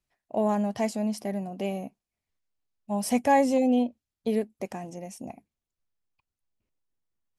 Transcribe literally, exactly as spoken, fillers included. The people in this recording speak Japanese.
を、あの、対象にしてるので、もう世界中にいるって感じですね。